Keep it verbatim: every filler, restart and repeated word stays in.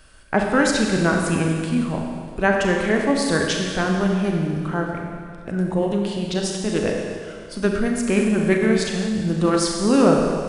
At first he could not see any keyhole, but after a careful search he found one hidden in the carving, and the golden key just fitted it. So the prince gave it a vigorous turn, and the doors flew open.